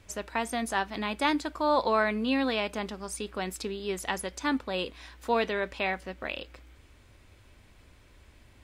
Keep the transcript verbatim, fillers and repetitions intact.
the presence of an identical or nearly identical sequence to be used as a template for the repair of the brake.